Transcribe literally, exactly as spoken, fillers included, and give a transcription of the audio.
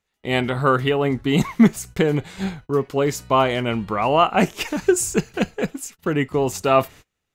and her healing beam has been replaced by an umbrella, I guess. It's pretty cool stuff.